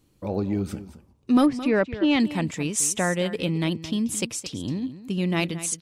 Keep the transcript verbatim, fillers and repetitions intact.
all using. Most European countries started in nineteen sixteen. The United States